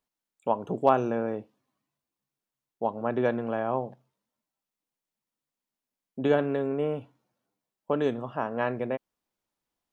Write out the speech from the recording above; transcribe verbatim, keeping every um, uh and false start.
หวังทุกวันเลย หวังมาเดือนหนึ่งแล้ว เดือนหนึ่งนี่ คนอื่นเขาหางานกันได้